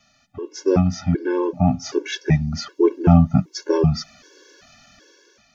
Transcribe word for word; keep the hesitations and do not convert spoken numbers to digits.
But those who know about such things would know that those